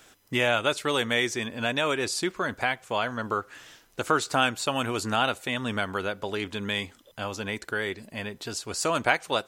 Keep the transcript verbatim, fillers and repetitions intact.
Yeah, that's really amazing. And I know it is super impactful. I remember the first time someone who was not a family member that believed in me, I was in eighth grade, and it just was so impactful. That